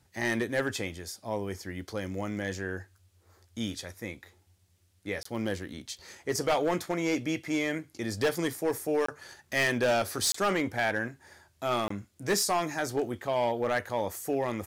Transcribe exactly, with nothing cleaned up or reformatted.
And it never changes all the way through. You play them one measure each, I think. Yes, one measure each. It's about one twenty-eight B P M. It is definitely four four. And uh, for strumming pattern, um, this song has what we call, what I call a four on the